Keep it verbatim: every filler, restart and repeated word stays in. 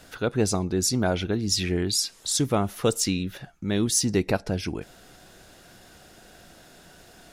représentent des images religieuses, souvent votives, mais aussi des cartes à jouer.